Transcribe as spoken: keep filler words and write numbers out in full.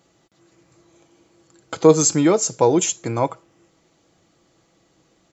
кто засмеется получит пинок